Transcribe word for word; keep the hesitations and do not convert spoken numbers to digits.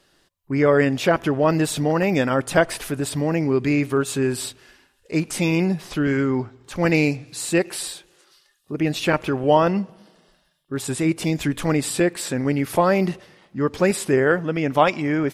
We are in chapter one this morning, and our text for this morning will be verses eighteen through twenty-six. Philippians chapter one, verses eighteen through twenty-six. And when you find your place there, let me invite you, if